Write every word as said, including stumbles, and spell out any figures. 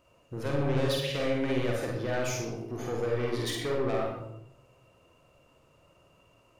Δεν μου λες ποια είναι η αφεντιά σου που φοβερίζεις κιόλα?